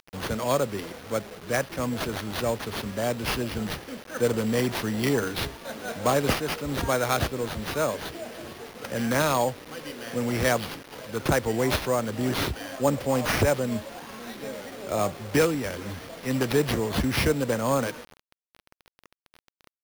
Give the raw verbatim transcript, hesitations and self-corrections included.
than ought to be. But that comes as a result of some bad decisions that have been made for years by the systems, by the hospitals themselves. And now, when we have the type of waste, fraud, and abuse, one point seven uh, billion individuals who shouldn't have been on it